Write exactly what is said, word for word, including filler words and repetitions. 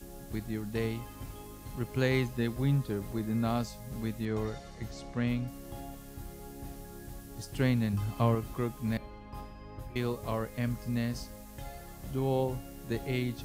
with your day. Replace the winter within us with your spring, straighten our crookedness, fill our emptiness, dull the age